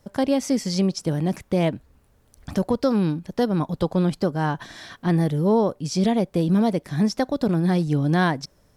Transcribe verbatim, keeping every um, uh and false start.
分かりやすい筋道ではなくて、とことん例えばまあ男の人がアナルをいじられて今まで感じたことのないような